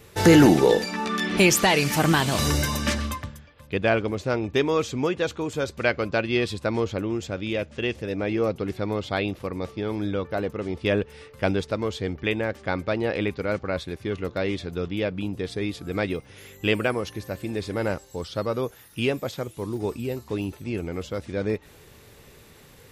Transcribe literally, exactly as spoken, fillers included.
Lugo. Estar informado. Que tal, como están? Temos moitas cousas para contarlles. Estamos a luns, a día trece de maio. Actualizamos a información local e provincial cando estamos en plena campaña electoral para as eleccións locais do día vinte e seis de maio. Lembramos que esta fin de semana, o sábado, ían pasar por Lugo, ían coincidir na nosa cidade